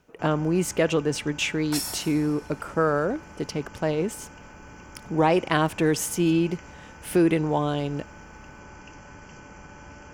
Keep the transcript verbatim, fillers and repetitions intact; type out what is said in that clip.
Um, we scheduled this retreat to occur, to take place, right after Seed, Food and Wine